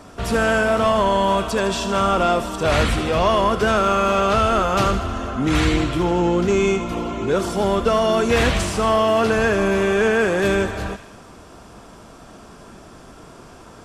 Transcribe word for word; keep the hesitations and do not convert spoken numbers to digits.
آتش نرفت از یادم، میدونی به خدا یک ساله